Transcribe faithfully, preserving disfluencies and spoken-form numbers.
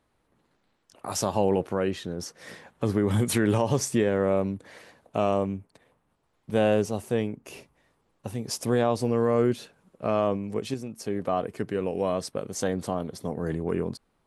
that's a whole operation as as we went through last year. Um, um, there's I think I think it's three hours on the road, um, which isn't too bad. It could be a lot worse, but at the same time, it's not really what you want.